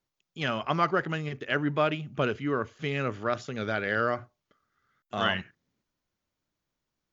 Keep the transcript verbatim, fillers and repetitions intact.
you know, I'm not recommending it to everybody, but if you're a fan of wrestling of that era, um, right.